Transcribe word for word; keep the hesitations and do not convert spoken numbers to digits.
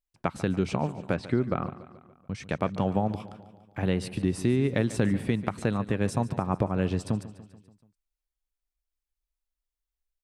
parcelles de chanvre parce que bah, moi je suis capable d'en vendre à la S Q D C. Elle, ça lui fait une parcelle intéressante par rapport à la gestion de